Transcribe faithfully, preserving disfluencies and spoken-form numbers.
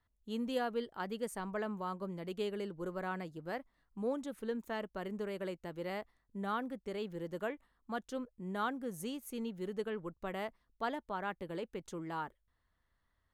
இந்தியாவில் அதிக சம்பளம் வாங்கும் நடிகைகளில் ஒருவரான இவர், மூன்று ஃபிலிம்பேர் பரிந்துரைகளைத் தவிர நான்கு திரை விருதுகள் மற்றும் நான்கு ஜீ சினி விருதுகள் உட்பட பல பாராட்டுகளைப் பெற்றுள்ளார்.